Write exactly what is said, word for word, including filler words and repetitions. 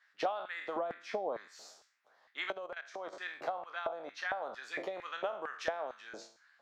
John made the right choice. Even though that choice didn't come without any challenges, it came with a number of challenges.